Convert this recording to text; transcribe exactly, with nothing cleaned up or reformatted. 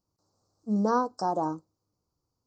Nácara